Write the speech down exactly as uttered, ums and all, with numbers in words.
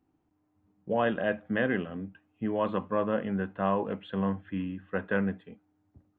While at Maryland, he was a brother in the Tau Epsilon Phi fraternity.